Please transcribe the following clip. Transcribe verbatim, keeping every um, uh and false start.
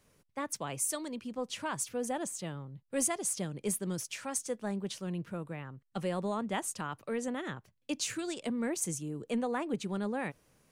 That's why so many people trust Rosetta Stone. Rosetta Stone is the most trusted language learning program, available on desktop or as an app. It truly immerses you in the language you want to learn.